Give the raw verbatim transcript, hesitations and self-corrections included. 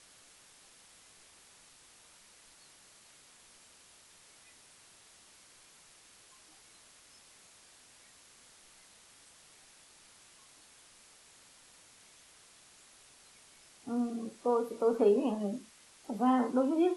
Ừ, tôi tôi thấy thật ra đối với